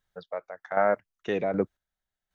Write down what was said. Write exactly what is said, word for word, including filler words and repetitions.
nos va a atacar, qué era lo